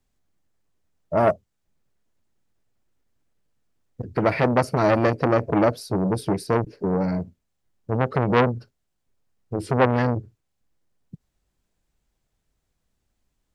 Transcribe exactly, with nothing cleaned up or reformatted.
اه، كنت بحب اسمع اللي هي تبع كولابس ولوس يور سيلف وممكن جود وسوبرمان.